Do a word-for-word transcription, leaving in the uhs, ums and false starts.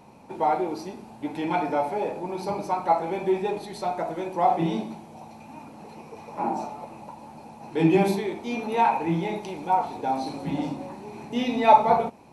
Parler aussi du climat des affaires, où nous sommes cent quatre-vingt-deuxième sur cent quatre-vingt-trois pays. Mais bien sûr, il n'y a rien qui marche dans ce pays. Il n'y a pas de